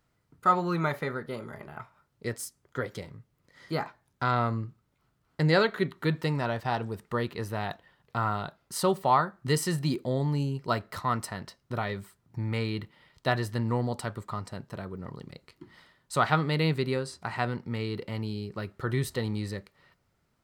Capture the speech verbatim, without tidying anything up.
Probably my favorite game right now. It's a great game. Yeah. Um, and the other good good thing that I've had with Break is that uh, so far, this is the only like content that I've made that is the normal type of content that I would normally make. So I haven't made any videos. I haven't made any, like, produced any music.